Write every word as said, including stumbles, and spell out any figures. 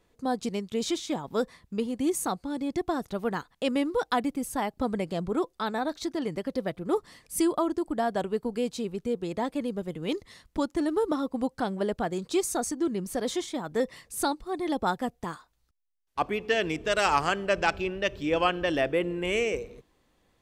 මාජිනේන්ද්‍රී ශිෂ්‍යාව මෙහිදී සම්මානයට පාත්‍ර වුණා. එමෙන්ම අඩි තිස් හයක් පමණ ගැඹුරු අනාරක්ෂිත ළිඳකට වැටුණු සිව් අවුරුදු කුඩා දරුවෙකුගේ ජීවිතය බේරා ගැනීම වෙනුවෙන් පුත්තලම මහකුඹුක් කංවල පදිංචි සසිදු නිම්සර ශිෂ්‍යාද සම්මානය ලබා ගත්තා. අපිට නිතර අහන්න දකින්න කියවන්න ලැබෙන්නේ